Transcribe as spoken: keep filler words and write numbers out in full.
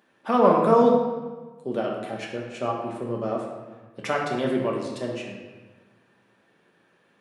"Ho, Uncle!" called out Lukashka sharply from above, attracting everybody's attention.